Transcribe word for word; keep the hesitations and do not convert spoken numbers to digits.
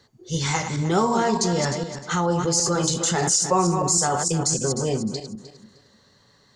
He had no idea how he was going to transform himself into the wind.